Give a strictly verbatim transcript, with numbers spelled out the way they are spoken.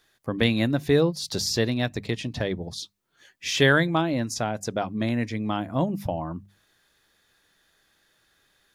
from being in the fields to sitting at the kitchen tables, sharing my insights about managing my own farm